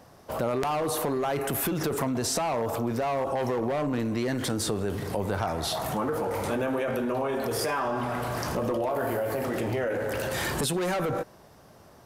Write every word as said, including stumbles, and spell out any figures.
that allows for light to filter from the south without overwhelming the entrance of the of the house. Wonderful. And then we have the noise, the sound of the water here. I think we can hear it. So we have a